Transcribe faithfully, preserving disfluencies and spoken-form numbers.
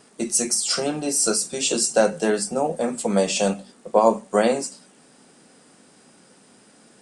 It's extremely suspicious that there is no information about brains